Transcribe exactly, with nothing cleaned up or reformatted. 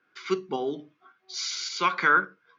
football, soccer,